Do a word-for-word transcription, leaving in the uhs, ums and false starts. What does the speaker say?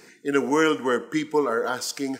In a world where people are asking,